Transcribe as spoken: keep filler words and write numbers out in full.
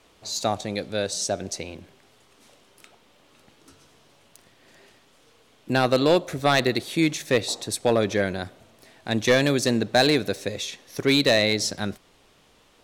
starting at verse seventeen. Now the Lord provided a huge fish to swallow Jonah, and Jonah was in the belly of the fish three days and